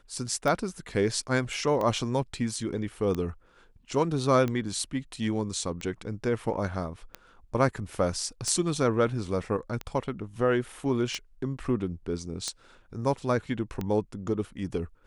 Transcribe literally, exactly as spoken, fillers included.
Since that is the case, I am sure I shall not tease you any further. John desired me to speak to you on the subject, and therefore I have. But I confess, as soon as I read his letter, I thought it a very foolish, imprudent business, and not likely to promote the good of either.